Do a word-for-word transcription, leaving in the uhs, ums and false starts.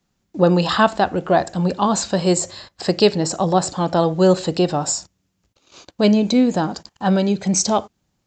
when we have that regret and we ask for his forgiveness, Allah subhanahu wa ta'ala will forgive us. When you do that, and when you can stop